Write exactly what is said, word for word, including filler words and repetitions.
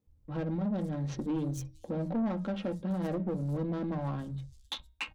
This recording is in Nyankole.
harimu abanansi baingi kwonka owakashatu aharibo niwe maama wangye.